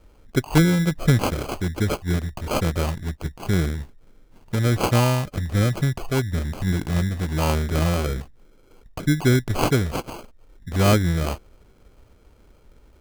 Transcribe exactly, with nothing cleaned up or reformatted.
The king and the princess were just ready to set out with the pig, when I saw, advancing toward them from the end of the large alley, two great fish, dragging us.